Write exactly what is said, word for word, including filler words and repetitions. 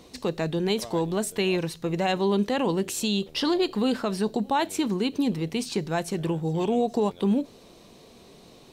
та Донецької областей, розповідає волонтер Олексій. Чоловік виїхав з окупації в липні дві тисячі двадцять другого року. Тому